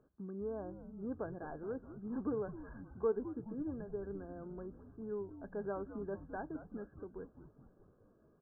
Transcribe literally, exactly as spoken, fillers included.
Мне не понравилось. Мне было года четыре, наверное. Моих сил оказалось недостаточно, чтобы